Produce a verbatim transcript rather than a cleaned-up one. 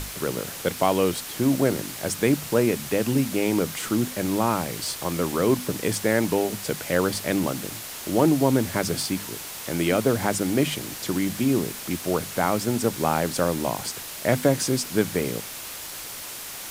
thriller that follows two women as they play a deadly game of truth and lies on the road from Istanbul to Paris and London. One woman has a secret, and the other has a mission to reveal it before thousands of lives are lost. F X's The Veil.